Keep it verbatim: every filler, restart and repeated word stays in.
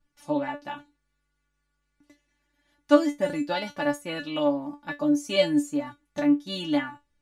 fogata. Todo este ritual es para hacerlo a conciencia, tranquila,